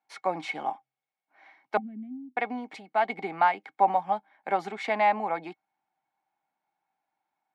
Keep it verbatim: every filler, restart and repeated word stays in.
skončilo. Tohle není první případ, kdy Mike pomohl rozrušenému rodiči